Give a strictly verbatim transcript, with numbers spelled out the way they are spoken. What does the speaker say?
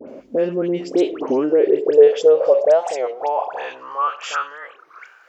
Melbourne State Conrad International Hotel, Singapore and March Summer